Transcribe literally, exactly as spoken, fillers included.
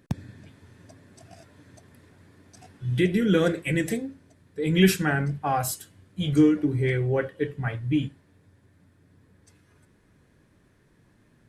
"Did you learn anything?" the Englishman asked, eager to hear what it might be.